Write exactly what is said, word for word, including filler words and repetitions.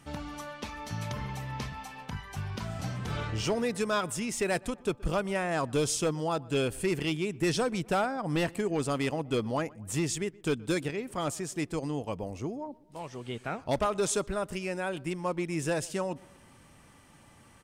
Journée du mardi, c'est la toute première de ce mois de février. Déjà huit heures, mercure aux environs de moins dix-huit degrés. Francis Letourneau, rebonjour. Bonjour Gaétan. On parle de ce plan triennal d'immobilisation